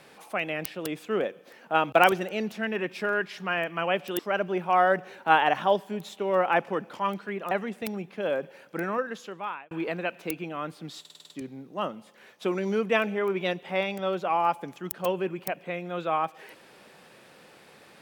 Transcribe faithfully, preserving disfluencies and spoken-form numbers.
financially through it. Um, but I was an intern at a church. My, my wife Julie incredibly hard. Uh, at a health food store, I poured concrete on everything we could. But in order to survive, we ended up taking on some student loans. So when we moved down here, we began paying those off. And through COVID, we kept paying those off.